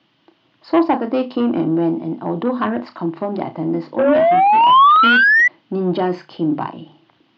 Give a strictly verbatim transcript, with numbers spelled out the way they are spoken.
So Saturday came and went, and although hundreds confirmed their attendance, only a handful of true ninjas came by.